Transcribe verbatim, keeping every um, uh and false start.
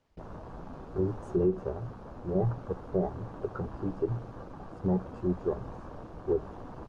Weeks later, Moore performed the completed "Smoke Two Joints" with